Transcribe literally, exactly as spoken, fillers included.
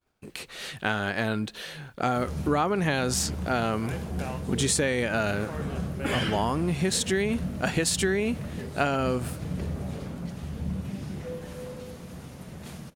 Uh, and uh, Robin has, um, would you say, a, a long history, a history of